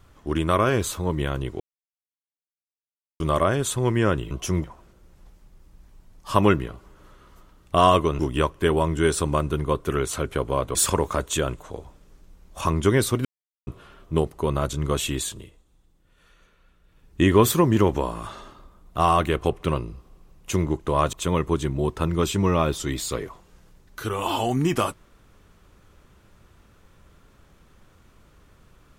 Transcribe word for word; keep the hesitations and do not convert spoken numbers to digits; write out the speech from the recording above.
우리나라의 성읍이 아니고 주나라의 성읍이 아닌 중국, 하물며 아악은 역대 왕조에서 만든 것들을 살펴봐도 서로 같지 않고 황정의 소리는 높고 낮은 것이 있으니 이것으로 미뤄봐 아악의 법도는 중국도 아직 정을 보지 못한 것임을 알 수 있어요. 그러하옵니다.